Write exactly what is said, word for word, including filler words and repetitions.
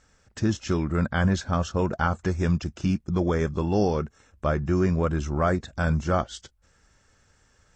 'Tis children and his household after him to keep the way of the Lord by doing what is right and just.